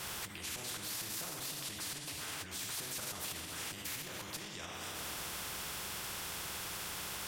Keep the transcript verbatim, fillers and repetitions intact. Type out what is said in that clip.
Mais je pense que c'est ça aussi qui explique le succès de certains films. Et puis à côté, il y a